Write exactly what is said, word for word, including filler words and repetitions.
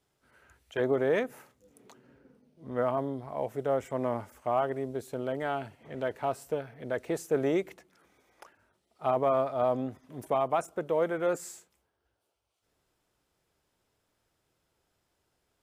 Jago Dave, wir haben auch wieder schon eine Frage, die ein bisschen länger in der, Kaste, in der Kiste liegt. Aber, ähm, und zwar, was bedeutet es,